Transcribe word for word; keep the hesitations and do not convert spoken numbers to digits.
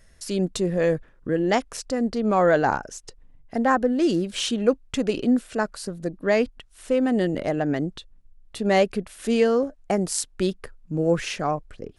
seemed to her relaxed and demoralized, and I believe she looked to the influx of the great feminine element to make it feel and speak more sharply.